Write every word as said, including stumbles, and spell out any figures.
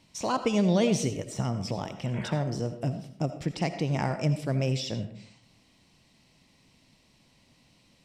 sloppy and lazy, it sounds like, in terms of, of, of protecting our information.